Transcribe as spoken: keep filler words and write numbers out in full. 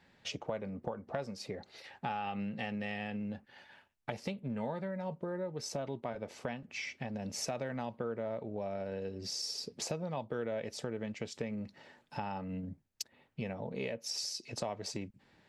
actually quite an important presence here. Um, and then I think northern Alberta was settled by the French, and then southern Alberta was southern Alberta. It's sort of interesting. Um, you know, it's it's obviously